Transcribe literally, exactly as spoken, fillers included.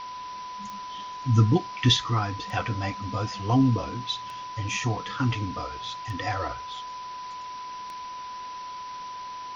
The book describes how to make both longbows and short hunting bows and arrows.